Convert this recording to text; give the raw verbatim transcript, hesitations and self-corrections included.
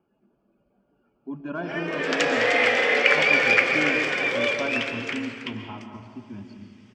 Would the right member of the House continue from her constituencies?